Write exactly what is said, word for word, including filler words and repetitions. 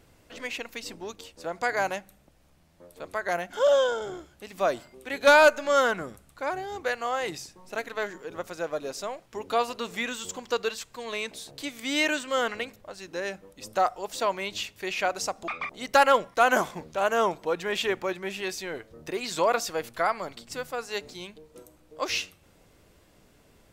Pode mexer no Facebook. Você vai me pagar, né? Você vai me pagar, né? Ele vai. Obrigado, mano. Caramba, é nóis. Será que ele vai, ele vai fazer a avaliação? Por causa do vírus, os computadores ficam lentos. Que vírus, mano? Nem faz ideia. Está oficialmente fechada essa porra. Ih, tá não, tá não, tá não. Pode mexer, pode mexer, senhor. Três horas você vai ficar, mano? O que, que você vai fazer aqui, hein? Oxi.